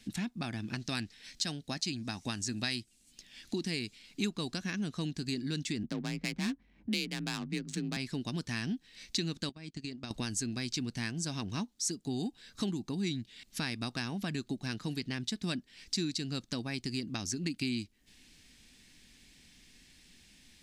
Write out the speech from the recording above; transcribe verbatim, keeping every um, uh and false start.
pháp bảo đảm an toàn trong quá trình bảo quản dừng bay. Cụ thể, yêu cầu các hãng hàng không thực hiện luân chuyển tàu bay khai thác để đảm bảo việc dừng bay không quá một tháng. Trường hợp tàu bay thực hiện bảo quản dừng bay trên một tháng do hỏng hóc, sự cố, không đủ cấu hình, phải báo cáo và được Cục Hàng không Việt Nam chấp thuận, trừ trường hợp tàu bay thực hiện bảo dưỡng định kỳ.